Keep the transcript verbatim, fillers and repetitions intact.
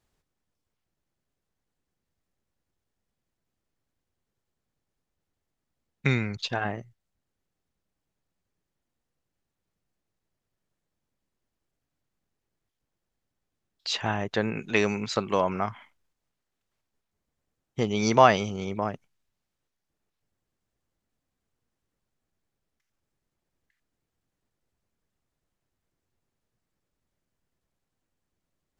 อืมใช่ใช่จนลืมส่วนรวมเนาะเห็นอย่างนี้บ่อยเห็นอย่างนี้บ่อย